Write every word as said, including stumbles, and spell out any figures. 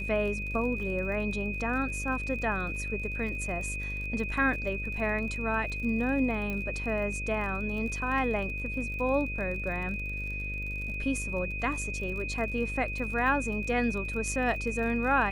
Vase boldly arranging dance after dance with the princess, and apparently preparing to write no name but hers down the entire length of his ball program. A piece of audacity which had the effect of rousing Denzel to assert his own right.